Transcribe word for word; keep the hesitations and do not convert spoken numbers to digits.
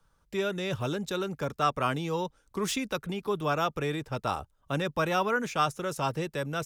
ખાદ્ય અને હલનચલન કરતા પ્રાણીઓ કૃષિ તકનીકો દ્વારા પ્રેરિત હતા અને પર્યાવરણશાસ્ત્ર સાથે તેમના